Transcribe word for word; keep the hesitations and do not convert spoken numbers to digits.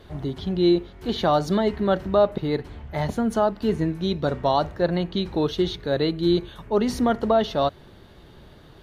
देखेंगे कि शाज़मा एक मरतबा फिर एहसन साहब की ज़िंदगी बर्बाद करने की कोशिश करेगी और इस मरतबा